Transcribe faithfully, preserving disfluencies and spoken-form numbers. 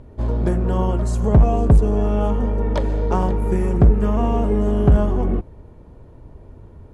Been on this road too long, I'm feeling all alone.